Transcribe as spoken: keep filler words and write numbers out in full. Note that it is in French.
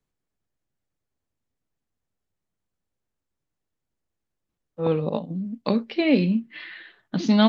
Oh là, ok. Sinon,